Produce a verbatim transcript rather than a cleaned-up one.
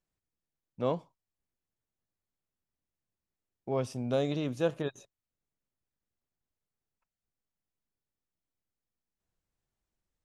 Non? Ouais, c'est une dinguerie. C'est-à-dire que